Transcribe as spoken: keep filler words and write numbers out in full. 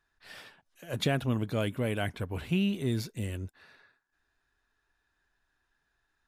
A gentleman of a guy, great actor, but he is in